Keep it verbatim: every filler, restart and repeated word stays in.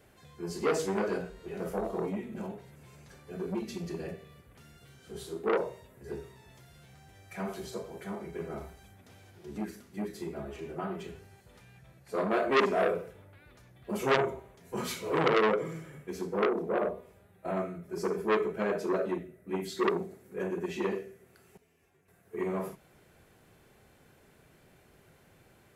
And they said, yes, we had a, we had a phone call, you didn't know. We had a meeting today. So I said, well, he said, County, Stockport County, been around. The youth, youth team manager and the manager. So I'm like, me, like, what's wrong? What's wrong? He said, well, well. Um, they said, if we're prepared to let you leave school at the end of this year, are you off?